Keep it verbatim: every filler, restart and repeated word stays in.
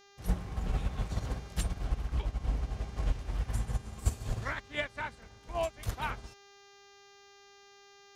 Track the assassin! Closing fast!